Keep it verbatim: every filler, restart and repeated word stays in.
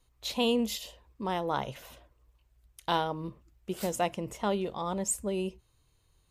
changed my life. Um, because I can tell you honestly,